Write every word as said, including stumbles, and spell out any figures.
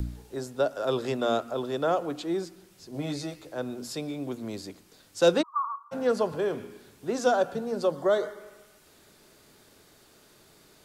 is the al-ghina, al-ghina, which is music and singing with music. So these are opinions of whom? These are opinions of great